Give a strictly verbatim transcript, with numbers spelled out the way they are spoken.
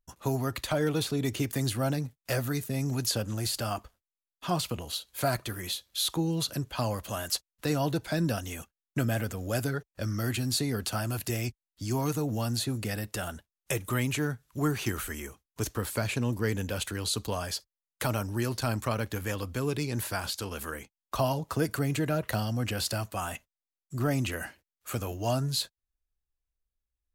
who work tirelessly to keep things running, everything would suddenly stop. Hospitals, factories, schools, and power plants, they all depend on you. No matter the weather, emergency, or time of day, you're the ones who get it done. At Grainger, we're here for you with professional-grade industrial supplies. Count on real-time product availability and fast delivery. Call, click Grainger dot com, or just stop by. Grainger, for the ones